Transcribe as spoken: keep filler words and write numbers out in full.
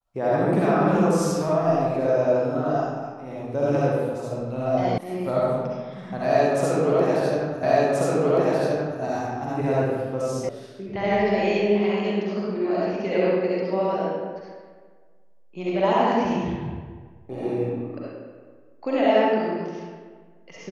يعني ممكن اعملها بس فاهم يعني ك ان انا يعني ده الهدف مثلا ان انا فاهم. انا قاعد مثلا دلوقتي عشان قاعد مثلا دلوقتي عشان آه، عندي هدف بس. انت عارف انا ايه الحاجات اللي بتاخد من وقت كتير قوي بجد، بقعد يعني بلعبها كتير. ايه؟ كل العاب الكمبيوتر،